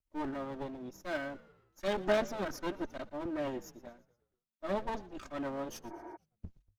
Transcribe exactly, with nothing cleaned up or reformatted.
قولنامه بنویسند سر بعضی مسائل به تفاهم نرسیدند و ما باز بی خانمان شدیم.